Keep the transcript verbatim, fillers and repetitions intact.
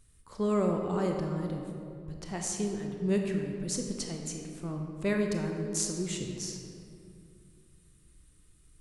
Chloroiodide of potassium and mercury precipitated from very dilute solutions.